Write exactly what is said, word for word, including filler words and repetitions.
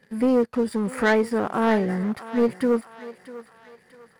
Vehicles on Fraser Island moved to a